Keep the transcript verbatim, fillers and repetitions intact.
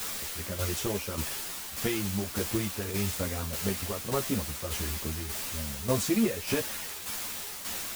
i canali social, Facebook, Twitter e Instagram ventiquattro mattino, più facile di così non si riesce.